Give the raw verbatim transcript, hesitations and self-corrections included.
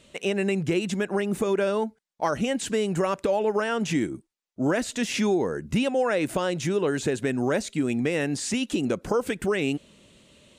in an engagement ring photo? Are hints being dropped all around you? Rest assured, D'Amore Fine Jewelers has been rescuing men seeking the perfect ring